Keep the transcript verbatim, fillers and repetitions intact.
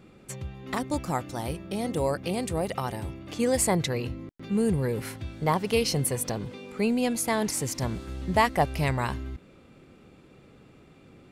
Apple CarPlay and or Android Auto, keyless entry, moonroof, navigation system, premium sound system, backup camera.